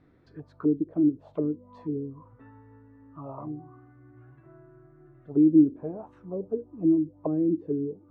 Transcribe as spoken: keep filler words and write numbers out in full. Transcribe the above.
it's good to kind of start to um, believe in your path a little bit, you know, buy into